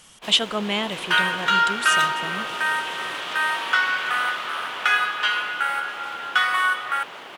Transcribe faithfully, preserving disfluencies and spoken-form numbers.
I shall go mad if you don't let me do something.